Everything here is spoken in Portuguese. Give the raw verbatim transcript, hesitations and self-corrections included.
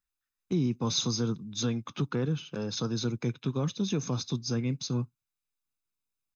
E posso fazer o desenho que tu queiras. É só dizer o que é que tu gostas e eu faço o desenho em pessoa.